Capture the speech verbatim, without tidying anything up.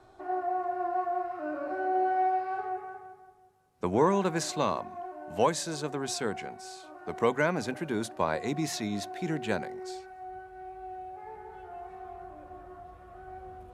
The World of Islam, Voices of the Resurgence. The program is introduced by A B C's Peter Jennings.